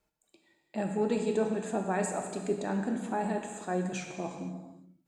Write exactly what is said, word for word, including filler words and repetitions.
Er wurde jedoch mit Verweis auf die Gedankenfreiheit freigesprochen.